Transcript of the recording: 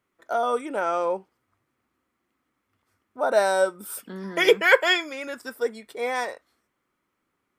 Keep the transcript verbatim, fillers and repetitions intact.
oh, you know, whatevs. Mm-hmm. You know what I mean? It's just like, you can't,